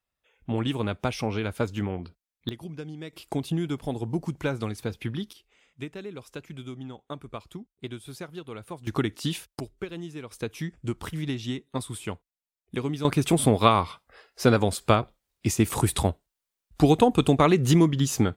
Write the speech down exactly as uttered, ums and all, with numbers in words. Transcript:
Mon livre n'a pas changé la face du monde. Les groupes d'amis mecs continuent de prendre beaucoup de place dans l'espace public, d'étaler leur statut de dominant un peu partout et de se servir de la force du collectif pour pérenniser leur statut de privilégiés insouciants. Les remises en question sont rares, ça n'avance pas et c'est frustrant. Pour autant, peut-on parler d'immobilisme ?